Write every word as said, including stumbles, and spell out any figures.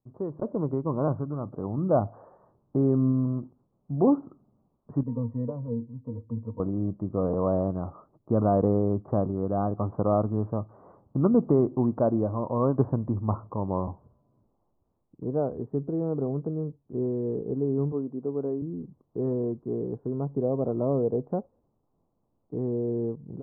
Che, ¿sabes que me quedé con ganas de hacerte una pregunta? Em, vos, si te considerás de, viste, el espectro político de, bueno, izquierda, derecha, liberal, conservador, qué sé yo, ¿en dónde te ubicarías o, o dónde te sentís más cómodo? Mira, eh, siempre que me preguntan, yo, eh, he leído un poquitito por ahí eh, que soy más tirado para el lado derecha. Eh,